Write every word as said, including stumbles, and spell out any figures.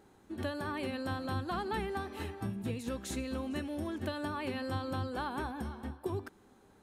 Tălaie, la la la la la, e joc și lume multă, la e la la la.